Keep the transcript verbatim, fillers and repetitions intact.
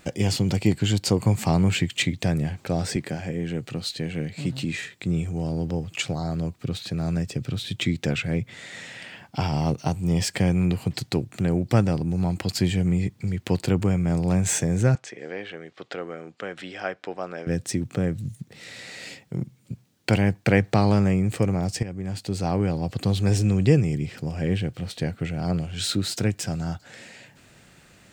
Ja som taký akože celkom fanúšik čítania, klasika, hej, že proste, že chytíš knihu alebo článok proste na nete, proste čítaš, hej. A, a dneska jednoducho toto úplne upadá, lebo mám pocit, že my, my potrebujeme len senzácie, vieš, že my potrebujeme úplne vyhypované veci, úplne pre, prepálené informácie, aby nás to zaujalo. A potom sme znudení rýchlo, hej, že proste akože áno, že sústreď sa na